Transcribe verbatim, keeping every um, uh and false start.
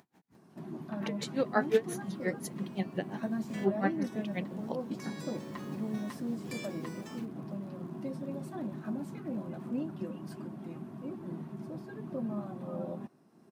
The two are best skiers in Canada, but one has returned to the Olympics. 数字とかで出てくることによってそれがさらに話せるような雰囲気を作っていって、そうするとまああの